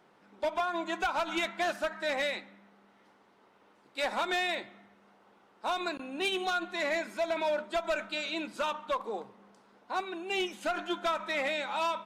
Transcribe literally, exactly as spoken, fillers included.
बबांगिदा हल ये कह सकते हैं कि हमें हम नहीं मानते हैं जुल्म और जबर के इन ज़ाब्तों को, हम नहीं सर झुकाते हैं आप